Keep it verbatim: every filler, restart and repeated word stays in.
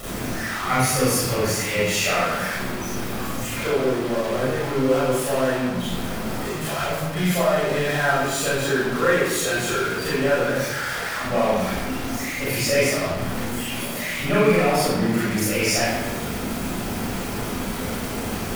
I'm still supposed to hit sharp. Totally well. I think we will have a fine, be fine and have a sensor, great sensor together. Well, if you say so. You know we can also reproduce ASEC.